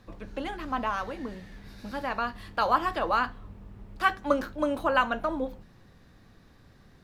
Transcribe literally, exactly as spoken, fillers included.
เป็นเรื่องธรรมดาเว้ยมึงมึงเข้าใจป่ะแต่ว่าถ้าเกิดว่าถ้ามึงมึงคนเรามันต้องมุฟ